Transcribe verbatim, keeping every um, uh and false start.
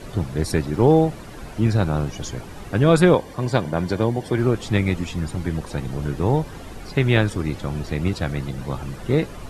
보통 메시지로 인사 나눠주셨어요. 안녕하세요. 항상 남자다운 목소리로 진행해주시는 성빈 목사님, 오늘도 세미한 소리 정세미 자매님과 함께